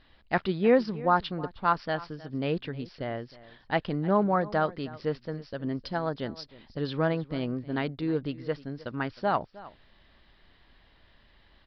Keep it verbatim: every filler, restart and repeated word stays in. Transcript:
After years of watching the processes of nature, he says, I can no more doubt the existence of an intelligence that is running things than I do of the existence of myself.